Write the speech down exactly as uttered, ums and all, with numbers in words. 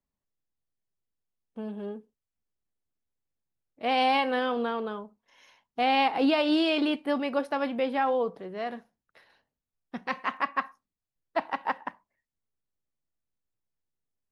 Uhum. É, não, não, não. É, e aí ele também gostava de beijar outras, era?